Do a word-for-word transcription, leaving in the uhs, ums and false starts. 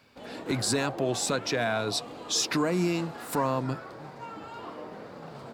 Examples such as straying from